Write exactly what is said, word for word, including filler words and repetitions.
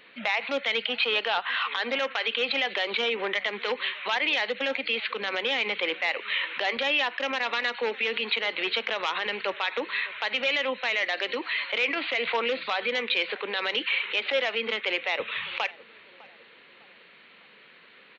Bag ను తనిఖీ చేయగా అందులో పది కేజీల గంజాయి ఉండటంతో వారిని అదుపులోకి తీసుకున్నామని ఆయన తెలిపారు. గంజాయి అక్రమ రవాణాకు ఉపయోగించిన ద్విచక్ర వాహనంతో పాటు పదివేల రూపాయల నగదు, రెండు సెల్ ఫోన్లు స్వాధీనం చేసుకున్నామని ఎస్ఐ రవీంద్ర తెలిపారు.